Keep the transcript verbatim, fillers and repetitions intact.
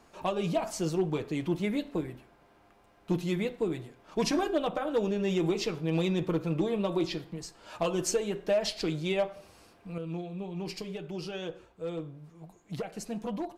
Але як це зробити? І тут є відповіді. Тут є відповіді. Очевидно, напевно, вони не є вичерпними, ми не претендуємо на вичерпність. Але це є те, що є, ну, ну, ну, що є дуже е, якісним продуктом.